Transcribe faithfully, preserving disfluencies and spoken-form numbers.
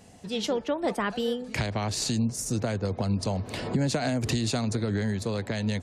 受众的嘉宾，开发新世代的观众，因为像 N F T 像这个元宇宙的概念，